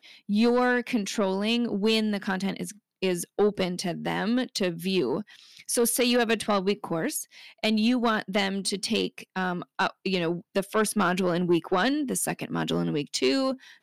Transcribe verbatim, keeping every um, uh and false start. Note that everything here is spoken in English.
you're controlling when the content is is open to them to view. So say you have a twelve-week course and you want them to take, um, uh, you know, the first module in week one, the second module in week two,